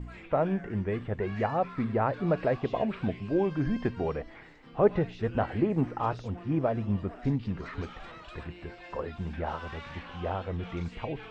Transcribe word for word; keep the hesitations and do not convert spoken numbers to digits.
stand, in welcher der Jahr für Jahr immer gleiche Baumschmuck wohl gehütet wurde. Heute wird nach Lebensart und jeweiligem Befinden geschmückt. Da gibt es goldene Jahre, da gibt es Jahre mit den tausend